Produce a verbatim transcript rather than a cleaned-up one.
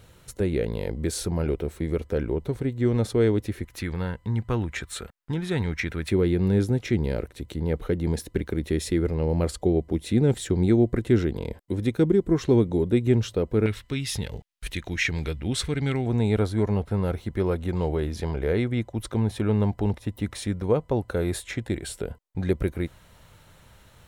Расстояние без самолетов и вертолетов регион осваивать эффективно не получится. Нельзя не учитывать и военное значение Арктики, необходимость прикрытия Северного морского пути на всем его протяжении. В декабре прошлого года Генштаб РФ пояснял: в текущем году сформированы и развернуты на архипелаге Новая Земля и в якутском населенном пункте Тикси два полка эс четыреста для прикрытия